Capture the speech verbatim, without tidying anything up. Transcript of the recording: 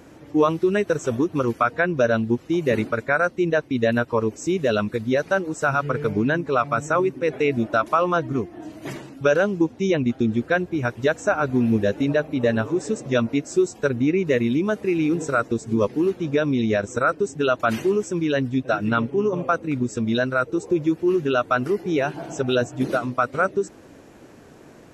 Uang tunai tersebut merupakan barang bukti dari perkara tindak pidana korupsi dalam kegiatan usaha perkebunan kelapa sawit P T Duta Palma Group. Barang bukti yang ditunjukkan pihak Jaksa Agung Muda Tindak Pidana Khusus Jampitsus terdiri dari lima triliun seratus dua puluh tiga miliar seratus delapan puluh sembilan juta enam puluh empat ribu sembilan ratus tujuh puluh delapan rupiah, sebelas juta empat ratus